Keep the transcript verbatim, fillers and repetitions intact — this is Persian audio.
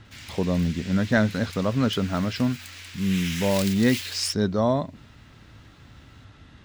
خدا میگه. اینا که اختلاف نداشتن، همشون با یک صدا